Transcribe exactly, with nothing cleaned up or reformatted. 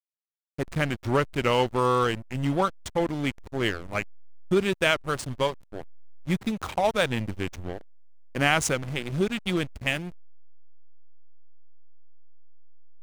had kind of drifted over and, and you weren't totally clear, like, who did that person vote for? You can call that individual and ask them, hey, who did you intend